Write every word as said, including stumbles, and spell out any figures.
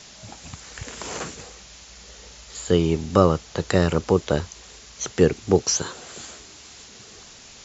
Заебала такая работа Сбербокса.